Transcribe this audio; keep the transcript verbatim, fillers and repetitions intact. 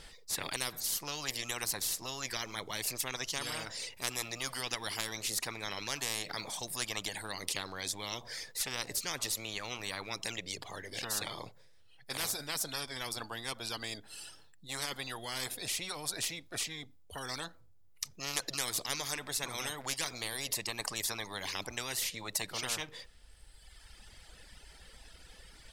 So, and I've slowly, if you notice, I've slowly gotten my wife in front of the camera, yeah. and then the new girl that we're hiring, she's coming on on Monday, I'm hopefully going to get her on camera as well, so that it's not just me only, I want them to be a part of it, sure. so. And that's, and that's another thing that I was going to bring up is, I mean, you having your wife, is she also, is she, is she part owner? No, no, so I'm one hundred percent owner. We got married, so technically if something were to happen to us, she would take ownership. Sure.